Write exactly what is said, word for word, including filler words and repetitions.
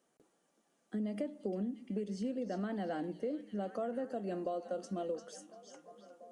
En aquest punt, Virgili demana a Dante la corda que li envolta els malucs.